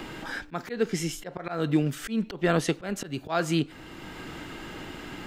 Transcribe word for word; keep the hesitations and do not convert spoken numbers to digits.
ma credo che si stia parlando di un finto piano sequenza di quasi